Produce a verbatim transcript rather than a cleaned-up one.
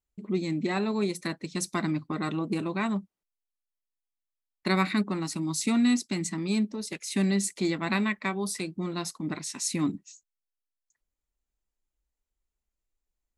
Incluyen diálogo y estrategias para mejorar lo dialogado. Trabajan con las emociones, pensamientos y acciones que llevarán a cabo según las conversaciones.